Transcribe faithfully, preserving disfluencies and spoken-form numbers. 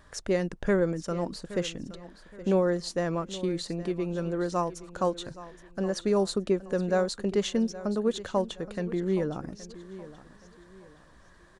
The pyramids are not sufficient, nor is there much use in giving them the results of culture, unless we also give them those conditions under which culture can be realized.